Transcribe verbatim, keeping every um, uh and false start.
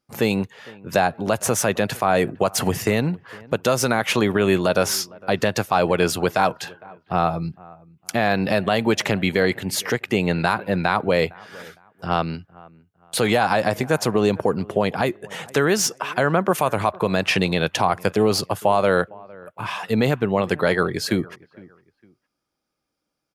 thing that lets us identify what's within, but doesn't actually really let us identify what is without. Um, and and language can be very constricting in that in that way. Um, so yeah, I, I think that's a really important point. I there is I remember Father Hopko mentioning in a talk that there was a father, it may have been one of the Gregories, who